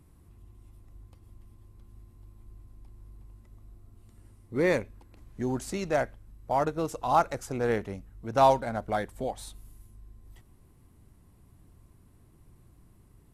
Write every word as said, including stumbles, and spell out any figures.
where you would see that particles are accelerating without an applied force.